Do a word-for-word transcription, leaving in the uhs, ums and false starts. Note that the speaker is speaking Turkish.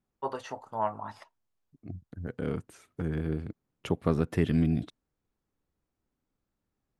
O da çok normal. Evet. Ee, çok fazla terimin